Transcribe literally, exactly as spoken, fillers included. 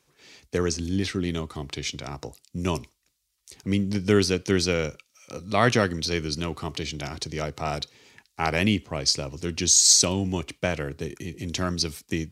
There is literally no competition to Apple. None. I mean, there's a there's a, a large argument to say there's no competition to, to the iPad at any price level. They're just so much better they, in terms of the